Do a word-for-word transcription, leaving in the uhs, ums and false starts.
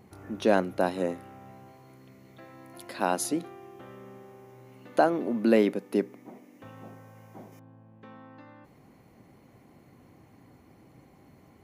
जानता है खासी tang ublay batip